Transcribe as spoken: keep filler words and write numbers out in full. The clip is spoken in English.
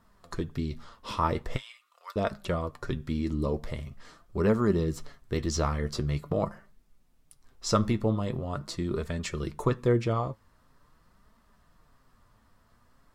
could be high paying or that job could be low paying. Whatever it is, they desire to make more. Some people might want to eventually quit their job.